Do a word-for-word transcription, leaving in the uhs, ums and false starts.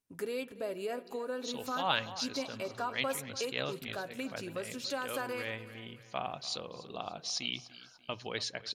Great barrier coral So रिफात flying जिथे systems of एकापस arranging the एक scale of music उत्कातली by the names जीवसृष्टी do, आसा रे re, mi, fa, sol, la, si, a voice exercise.